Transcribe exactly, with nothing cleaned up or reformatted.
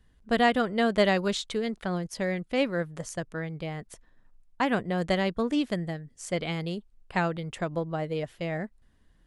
But I don't know that I wish to influence her in favor of the supper and dance. I don't know that I believe in them," said Annie, cowed and troubled by the affair.